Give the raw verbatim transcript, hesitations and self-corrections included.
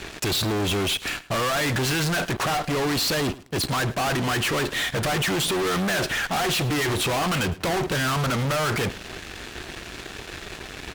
This losers. All right, because isn't that the crap you always say? It's my body, my choice. If I choose to wear a mask, I should be able to. I'm an adult and I'm an American.